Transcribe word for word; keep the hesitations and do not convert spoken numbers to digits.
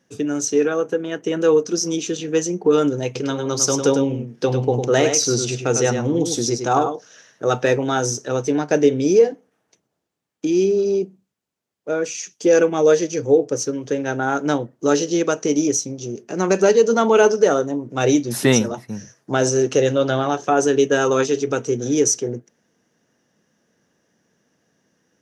financeiro, ela também atende a outros nichos de vez em quando, né, que não, não, não são tão, tão, tão complexos de fazer anúncios e tal. Ela pega umas, ela tem uma academia e acho que era uma loja de roupa, se eu não estou enganado. Não, loja de bateria, assim, de... Na verdade é do namorado dela, né, marido, enfim, sim, sei lá. Sim. Mas, querendo ou não, ela faz ali da loja de baterias, que ele